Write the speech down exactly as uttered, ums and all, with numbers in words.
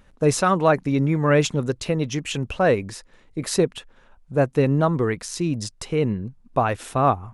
They sound like the enumeration of the ten Egyptian plagues, except that their number exceeds ten by far.